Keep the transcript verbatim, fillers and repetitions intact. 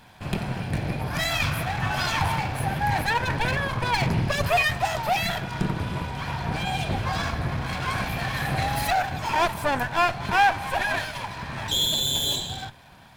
Up from it, up, up!